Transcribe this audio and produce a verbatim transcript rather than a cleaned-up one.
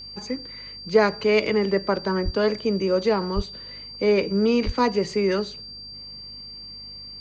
ya que en el departamento del Quindío llevamos eh, mil fallecidos